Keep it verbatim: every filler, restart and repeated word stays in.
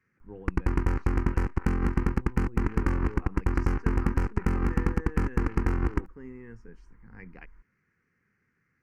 rolling back. Cleaning, so she's like, I got